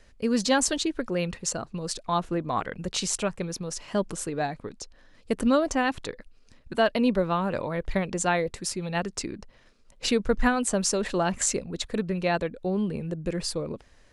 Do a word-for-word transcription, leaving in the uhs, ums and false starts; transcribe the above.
It was just when she proclaimed herself most awfully modern that she struck him as most helplessly backwards. Yet the moment after, without any bravado or apparent desire to assume an attitude, she would propound some social axiom which could have been gathered only in the bitter soil of